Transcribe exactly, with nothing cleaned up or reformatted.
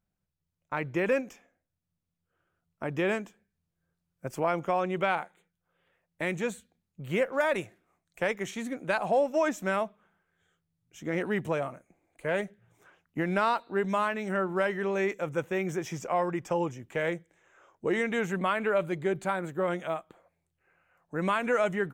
I didn't. I didn't. That's why I'm calling you back. And just get ready, okay? Because she's gonna, that whole voicemail, she's going to hit replay on it, okay? You're not reminding her regularly of the things that she's already told you, okay? What you're going to do is remind her of the good times growing up. Remind her of your